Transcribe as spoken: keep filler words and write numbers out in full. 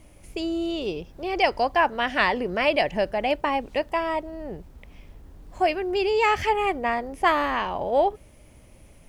สิเนี่ยเดี๋ยวก็กลับมาหาหรือไม่เดี๋ยวเธอก็ได้ไปด้วยกันเฮ้ยมันไม่ได้ยากขนาดนั้นสาว